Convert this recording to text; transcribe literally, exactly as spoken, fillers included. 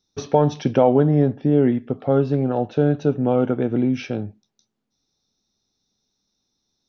response to Darwinian theory proposing an alternative mode of evolution.